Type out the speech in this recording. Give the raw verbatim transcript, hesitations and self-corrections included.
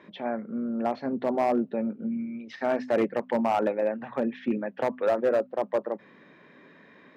Cioè, mh, la sento molto e mh, mi sa starei troppo male vedendo quel film, è troppo, davvero troppo, troppo